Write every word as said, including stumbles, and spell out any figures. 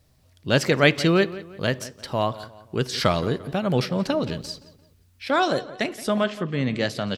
Let's get right to it. Let's talk with Charlotte about emotional intelligence. Charlotte, thanks so much for being a guest on the